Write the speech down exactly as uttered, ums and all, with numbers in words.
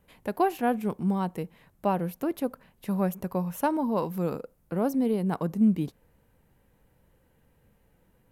Також раджу мати пару штучок чогось такого самого в розмірі на один біль.